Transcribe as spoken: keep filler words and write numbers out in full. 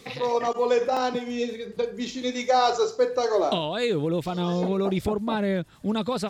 Sono napoletani vicini di casa, spettacolare. Oh, io volevo fare una, volevo riformare una cosa